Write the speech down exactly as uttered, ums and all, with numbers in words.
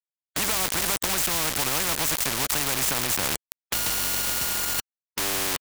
Il va rappeler, il va tomber sur un répondeur, il va penser que c'est le vôtre et il va laisser un message.